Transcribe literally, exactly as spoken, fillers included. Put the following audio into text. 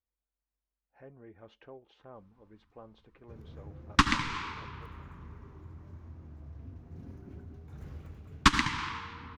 Henry has told Sam of his plans to kill himself after his